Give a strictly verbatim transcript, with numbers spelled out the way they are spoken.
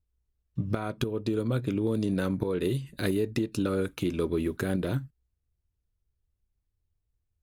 Bar tuko odilo ma kilwongo ni Nambole aye dit loyo ki lobo Uganda.